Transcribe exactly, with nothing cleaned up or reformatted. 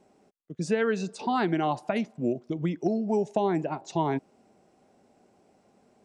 Because there is a time in our faith walk that we all will find at times